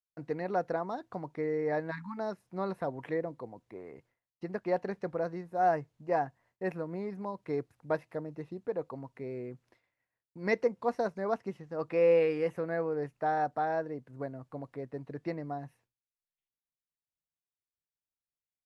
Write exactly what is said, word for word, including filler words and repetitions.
mantener la trama, como que en algunas no las aburrieron, como que siento que ya tres temporadas dices, ay, ya, es lo mismo, que pues, básicamente sí, pero como que meten cosas nuevas que dices, ok, eso nuevo está padre, y pues bueno, como que te entretiene más.